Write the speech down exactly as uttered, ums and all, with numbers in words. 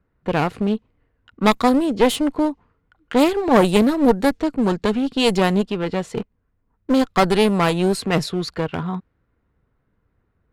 طراف میں مقامی جشن کو غیر معینہ مدت تک ملتوی کیے جانے کی وجہ سے میں قدرے مایوس محسوس کر رہا ہوں۔